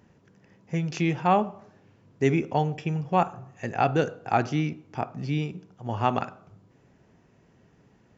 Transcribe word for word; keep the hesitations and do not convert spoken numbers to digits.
Heng Chee How David Ong Kim Huat and Abdul Aziz Pakkeer Mohamed